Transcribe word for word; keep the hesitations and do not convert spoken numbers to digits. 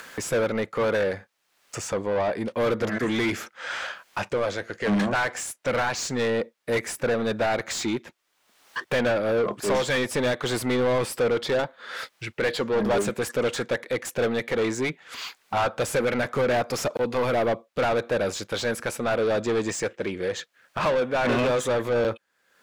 v Severnej Kóree, to sa volá In Order to Live. A to máš ako keby uh-huh. tak strašne extrémne dark shit. Ten uh, okay. Solženicyn akože z minulého storočia, že prečo bolo dvadsiate storočie tak extrémne crazy. A tá Severná Kórea, to sa odohráva práve teraz, že tá ženská sa narodila deväťdesiattri, vieš. Ale narodila uh-huh. sa v